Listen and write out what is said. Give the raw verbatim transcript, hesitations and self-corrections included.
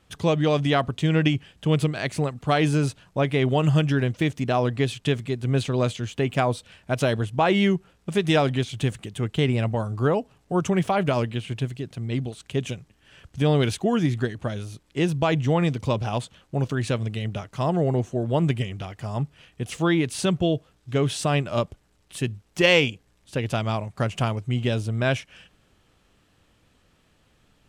Club, you'll have the opportunity to win some excellent prizes like a one hundred fifty dollars gift certificate to Mister Lester Steakhouse at Cypress Bayou, a fifty dollars gift certificate to Acadiana Bar and Grill, or a twenty-five dollars gift certificate to Mabel's Kitchen. But the only way to score these great prizes is by joining the clubhouse, ten thirty-seven the game dot com or ten forty-one the game dot com. It's free. It's simple. Go sign up today. Let's take a time out on Crunch Time with Miguez and Mesh.